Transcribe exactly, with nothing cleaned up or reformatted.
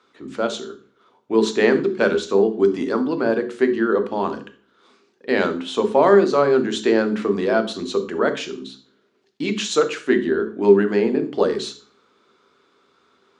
confessor, will stand the pedestal with the emblematic figure upon it. And, so far as I understand from the absence of directions, each such figure will remain in place